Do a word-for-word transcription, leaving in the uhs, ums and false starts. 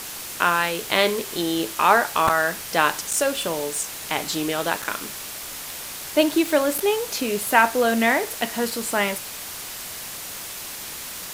I N E R R dot socials at gmail dot com. Thank you for listening to Sapelo Nerds, a Coastal Science